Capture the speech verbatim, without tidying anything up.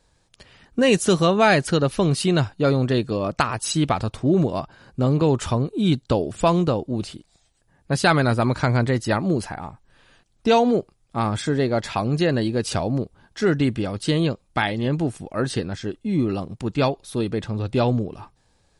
内侧和外侧的缝隙呢，要用这个大漆把它涂抹，能够成一斗方的物体。那下面呢，咱们看看这几样木材啊。雕木啊，是这个常见的一个乔木，质地比较坚硬，百年不腐，而且呢是遇冷不雕，所以被称作雕木了。